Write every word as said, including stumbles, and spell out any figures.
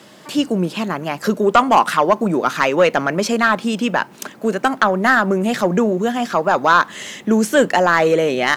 ที่กูมีแค่นั้นไงคือกูต้องบอกเขาว่ากูอยู่กับใครเว้ยแต่มันไม่ใช่หน้าที่ที่แบบกูจะต้องเอาหน้ามึงให้เขาดูเพื่อให้เขาแบบว่ารู้สึกอะไรอะไรอย่างเงี้ย